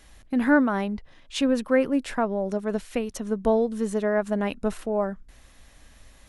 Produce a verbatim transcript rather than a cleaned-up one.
In her mind, she was greatly troubled over the fate of the bold visitor of the night before.